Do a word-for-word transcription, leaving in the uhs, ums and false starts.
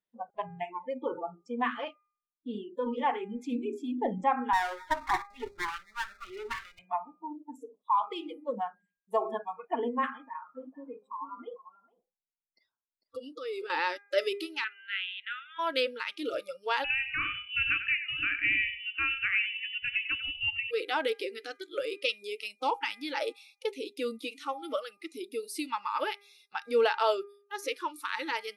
và cần đánh bóng tên tuổi của trên mạng ấy, thì tôi nghĩ là đến chín mươi chín phần trăm là tất cả những việc mà nhưng mà phải lên mạng để đánh bóng, không thật sự khó tin những người mà giàu thật mà vẫn cần lên mạng ấy cả, tôi tôi thấy khó lắm ấy. Cũng tùy bà, tại vì cái ngành này nó đem lại cái lợi nhuận quá việc đó để kiểu người ta tích lũy càng nhiều càng tốt này, với lại cái thị trường truyền thông nó vẫn là một cái thị trường siêu màu mỡ ấy, mặc dù là ừ nó sẽ không phải là dành